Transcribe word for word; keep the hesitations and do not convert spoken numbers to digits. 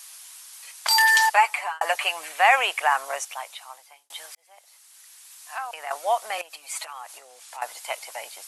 Becca, looking very glamorous, like Charlie's Angels, is it? Oh, there. What made you start your private detective agency?